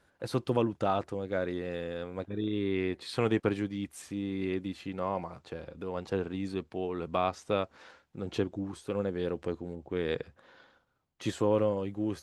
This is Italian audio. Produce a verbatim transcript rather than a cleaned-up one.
è sottovalutato magari, e magari ci sono dei pregiudizi e dici no, ma cioè, devo mangiare il riso e pollo e basta, non c'è gusto, non è vero, poi comunque ci sono i gusti.